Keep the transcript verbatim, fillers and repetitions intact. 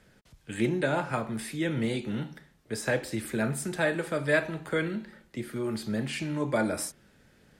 Rinder haben vier Mägen, weshalb sie Pflanzenteile verwerten können, die für uns Menschen nur Ballast sind.